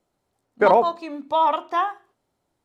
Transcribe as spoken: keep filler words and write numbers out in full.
Però, ma poco importa?